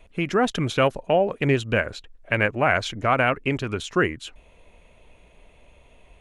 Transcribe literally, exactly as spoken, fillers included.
He dressed himself all in his best, and at last got out into the streets.